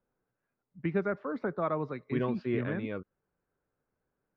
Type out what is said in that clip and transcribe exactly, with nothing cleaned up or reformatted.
Because at first I thought I was like, we don't see human? any of